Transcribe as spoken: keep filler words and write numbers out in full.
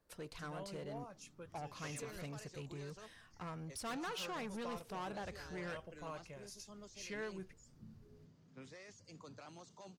talented and watch, all kinds of things that they do. Um, so I'm not sure I really thought about a career. Apple Podcast. Share it with. Entonces encontramos